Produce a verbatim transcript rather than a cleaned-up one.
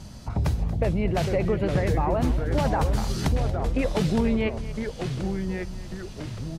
Pewnie dlatego, że zajebałem składaka. I ogólnie... I ogólnie... I ogólnie...